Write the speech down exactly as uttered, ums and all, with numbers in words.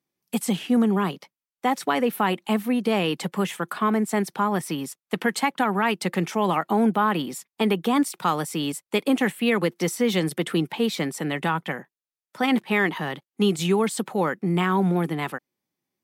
It's a human right. That's why they fight every day to push for common-sense policies that protect our right to control our own bodies and against policies that interfere with decisions between patients and their doctor. Planned Parenthood needs your support now more than ever.